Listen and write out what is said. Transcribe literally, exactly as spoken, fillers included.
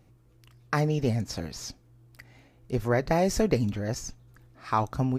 I need answers. If red dye is so dangerous, how come